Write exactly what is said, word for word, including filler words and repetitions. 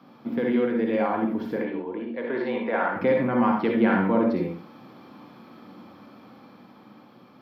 inferiore delle ali posteriori è presente anche una macchia bianco-argento.